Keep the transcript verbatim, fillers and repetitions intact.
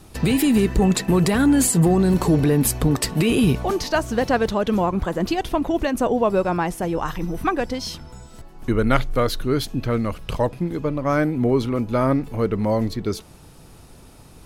w w w punkt modernes wohnen koblenz punkt d e. Und das Wetter wird heute Morgen präsentiert vom Koblenzer Oberbürgermeister Joachim Hofmann-Göttich. Über Nacht war es größtenteils noch trocken über den Rhein, Mosel und Lahn. Heute Morgen sieht es